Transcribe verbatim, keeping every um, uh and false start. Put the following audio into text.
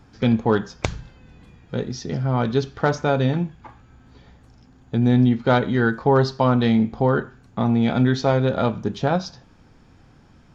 spin ports. But you see how I just press that in, and then you've got your corresponding port on the underside of the chest.